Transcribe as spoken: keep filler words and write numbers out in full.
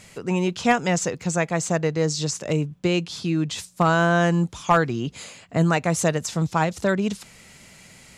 And you can't miss it because, like I said, it is just a big, huge, fun party. And like I said, it's from five thirty to